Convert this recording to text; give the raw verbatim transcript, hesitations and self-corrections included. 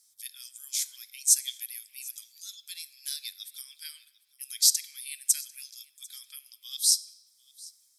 a real short, like eight second video of me with a little bitty nugget of compound and like sticking my hand inside the wheel to put compound on the buffs.